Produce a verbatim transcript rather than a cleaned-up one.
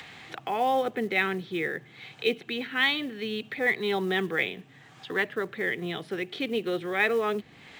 It's all up and down here. It's behind the peritoneal membrane. It's retroperitoneal. So the kidney goes right along.